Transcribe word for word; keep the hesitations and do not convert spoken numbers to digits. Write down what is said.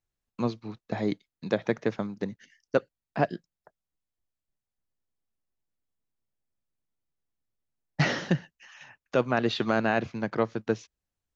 مظبوط، ده حقيقي، انت محتاج تفهم الدنيا. طب هل طب معلش، ما انا عارف انك رافض، بس